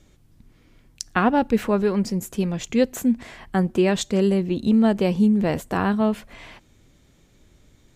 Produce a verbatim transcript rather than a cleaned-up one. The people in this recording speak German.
Aber bevor wir uns ins Thema stürzen, an der Stelle wie immer der Hinweis darauf,